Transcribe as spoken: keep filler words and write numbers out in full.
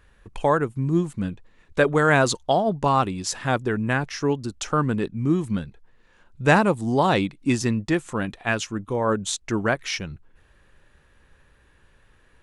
part of movement that whereas all bodies have their natural determinate movement, that of light is indifferent as regards direction.